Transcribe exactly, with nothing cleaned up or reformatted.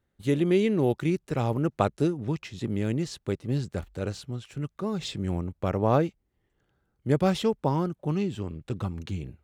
ییٚلہ مےٚ یہ نوکری ترٛاونہٕ پتہٕ وُچھ ز میٛٲنس پٔتمیس دفترس منٛز چھنہٕ کٲنٛسہ میون پرواے، مےٚ باسیٛوو پان کُنُے زوٚن تہٕ غمگین۔